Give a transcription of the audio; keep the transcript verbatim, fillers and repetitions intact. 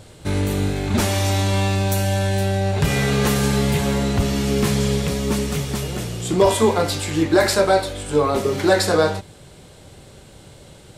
Ce morceau intitulé Black Sabbath, dans l'album Black Sabbath,